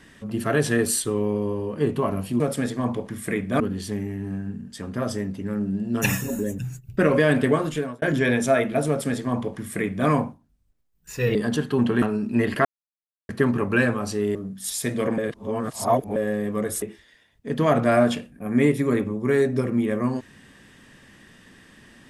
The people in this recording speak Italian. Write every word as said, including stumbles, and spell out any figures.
di fare sesso e ho detto, guarda, la figurazione si fa un po' più fredda, quindi se, se non te la senti non, non è un problema. Però ovviamente quando c'è una cosa del genere, sai, la situazione si fa un po' più fredda, no? E a Sì. un certo punto lei, nel caso per te è un problema se, se dorme con una sauna, eh, vorresti... E tu guarda, cioè, a me figurati, puoi pure dormire, però